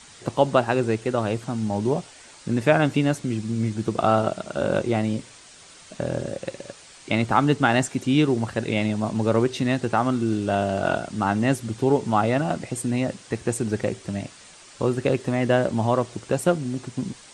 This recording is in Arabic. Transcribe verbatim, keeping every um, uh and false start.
يتقبل حاجه زي كده وهيفهم الموضوع. لان فعلا في ناس مش مش بتبقى آه، يعني آه، يعني اتعاملت مع ناس كتير وما خل... يعني ما ما جربتش ان هي تتعامل آه، مع الناس بطرق معينه بحيث ان هي تكتسب ذكاء اجتماعي. هو الذكاء الاجتماعي ده مهاره بتكتسب، ممكن